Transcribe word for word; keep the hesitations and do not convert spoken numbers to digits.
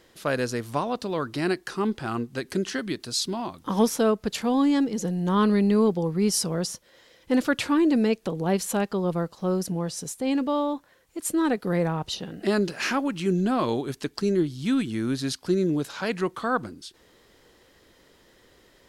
as a volatile organic compound that contribute to smog. Also, petroleum is a non-renewable resource, and if we're trying to make the life cycle of our clothes more sustainable, it's not a great option. And how would you know if the cleaner you use is cleaning with hydrocarbons?